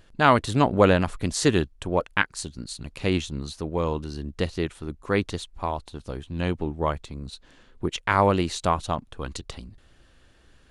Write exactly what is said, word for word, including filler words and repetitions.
Now it is not well enough considered to what accidents and occasions the world is indebted for the greatest part of those noble writings which hourly start up to entertain.